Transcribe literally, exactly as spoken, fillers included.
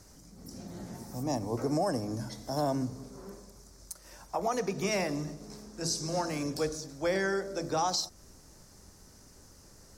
Amen. Well, good morning. Um, I want to begin this morning with where the gospel